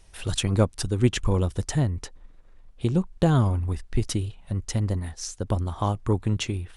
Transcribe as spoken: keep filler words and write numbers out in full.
Fluttering up to the ridgepole of the tent, he looked down with pity and tenderness upon the heartbroken chief.